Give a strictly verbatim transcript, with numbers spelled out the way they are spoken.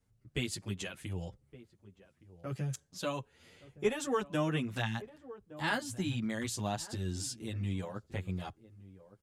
basically jet fuel. Basically jet fuel. Okay. So it is worth noting that as the Mary Celeste is in New York picking up